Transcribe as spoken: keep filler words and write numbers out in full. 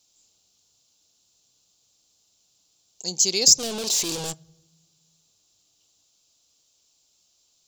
интересные мультфильмы